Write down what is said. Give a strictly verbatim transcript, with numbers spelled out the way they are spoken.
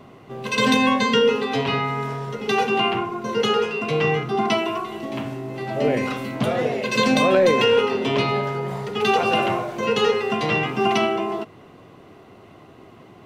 Oleh. Oleh.